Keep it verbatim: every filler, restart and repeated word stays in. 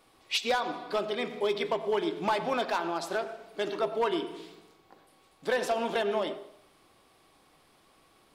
Știam că întâlnim o echipă Poli mai bună ca a noastră, pentru că Poli, vrem sau nu vrem noi,